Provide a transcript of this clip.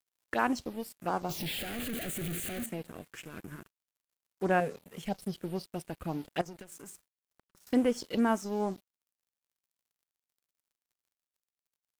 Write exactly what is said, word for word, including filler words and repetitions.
gar nicht bewusst war, was ich stand, als sie die Zellzelte aufgeschlagen hat. Oder ich habe es nicht gewusst, was da kommt. Also das ist, finde ich, immer so,